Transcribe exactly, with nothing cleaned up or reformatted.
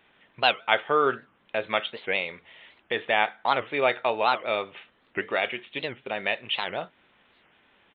but I've heard as much the same, is that honestly, like, a lot of the graduate students that I met in China